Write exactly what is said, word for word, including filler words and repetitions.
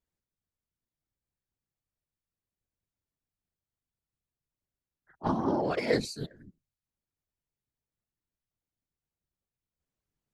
哦，我也是。